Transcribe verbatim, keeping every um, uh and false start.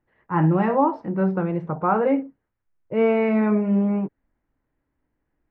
a nuevos, entonces también está padre. Em,